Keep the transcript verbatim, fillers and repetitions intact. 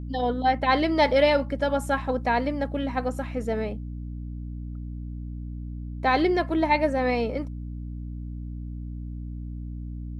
لا والله اتعلمنا القرايه والكتابه صح، وتعلمنا كل حاجه صح زمان. تعلمنا كل حاجه زمان انت.